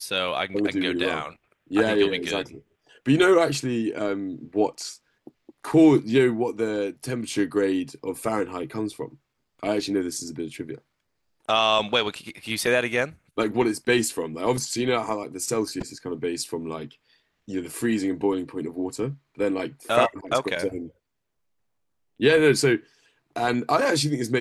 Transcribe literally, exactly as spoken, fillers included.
so I can, I can go really down. Well. Yeah, I think yeah, it'll be exactly. good. But you know, actually, um, what's called, you know, what the temperature grade of Fahrenheit comes from? I actually know this is a bit of trivia. Um, wait, wait, can you say that again? Like what it's based from. Like obviously, you know how like the Celsius is kind of based from like, you know, the freezing and boiling point of water. But then like Fahrenheit's oh, okay. got its own... Yeah, no. So, and I actually think it's